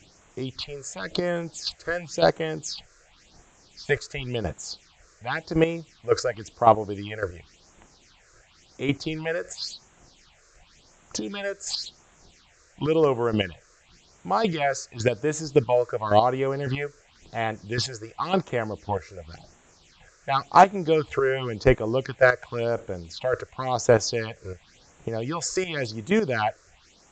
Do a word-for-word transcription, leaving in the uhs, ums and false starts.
eighteen seconds, ten seconds, sixteen minutes. That to me looks like it's probably the interview. eighteen minutes, two minutes, little over a minute. My guess is that this is the bulk of our audio interview, and this is the on-camera portion of that. Now, I can go through and take a look at that clip and start to process it. And, you know, you'll see as you do that,